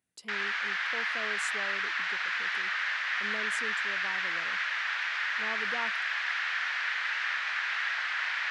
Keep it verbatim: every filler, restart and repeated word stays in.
and the poor fellow swallowed it with difficulty, and then seemed to revive a little. And all the doctor